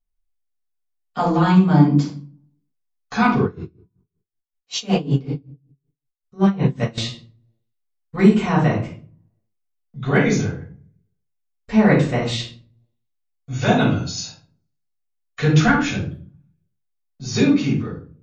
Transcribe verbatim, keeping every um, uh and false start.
alignment, coppery, shade, lionfish, wreak havoc, grazer, parrotfish, venomous, contraption, zookeeper.